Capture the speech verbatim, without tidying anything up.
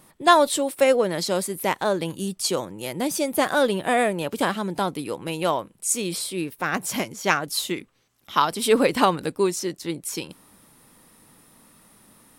闹出绯闻的时候是在二零一九年，但现在二零二二年，不晓得他们到底有没有继续发展下去。好，继续回到我们的故事剧情。